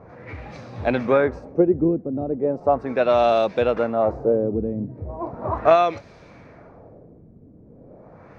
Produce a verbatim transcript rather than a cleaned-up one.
And it works pretty good, but not against something that are better than us uh, with aim. Um,